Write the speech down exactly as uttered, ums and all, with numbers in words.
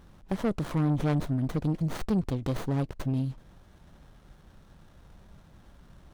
I thought the foreign gentleman took an instinctive dislike to me.